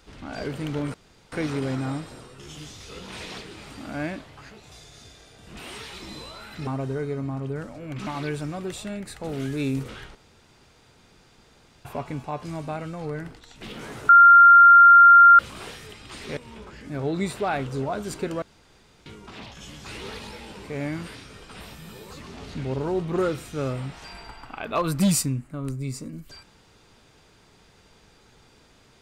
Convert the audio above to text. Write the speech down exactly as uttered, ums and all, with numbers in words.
Right, everything going crazy right now. Alright. Out of there, get him out of there. Oh, now there's another Shanks. Holy. Fucking popping up out of nowhere. Okay. Yeah, hold these flags. Why is this kid right? Okay. Borrow breath. Alright, that was decent. That was decent.